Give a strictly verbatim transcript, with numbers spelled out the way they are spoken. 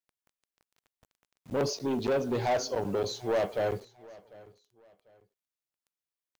Mostly just the hearts of those who are trying